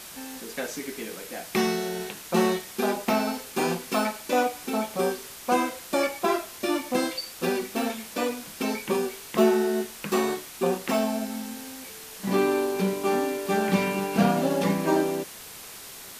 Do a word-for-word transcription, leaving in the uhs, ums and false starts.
So it's kind of syncopated like that.